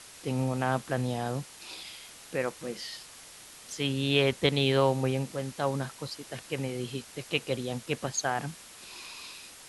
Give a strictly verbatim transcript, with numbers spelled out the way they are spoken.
tengo nada planeado, pero pues sí he tenido muy en cuenta unas cositas que me dijiste que querían que pasaran.